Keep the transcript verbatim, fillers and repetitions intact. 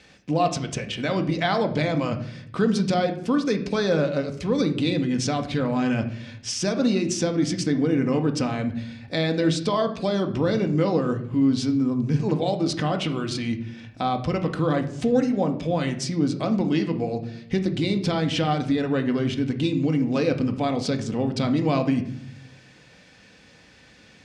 Lots of attention. That would be Alabama. Crimson Tide. First, they play a, a thrilling game against South Carolina. seventy-eight seventy-six, they win it in overtime. And their star player, Brandon Miller, who's in the middle of all this controversy, uh, put up a career high forty-one points. He was unbelievable. Hit the game-tying shot at the end of regulation. Hit the game-winning layup in the final seconds of overtime. Meanwhile, the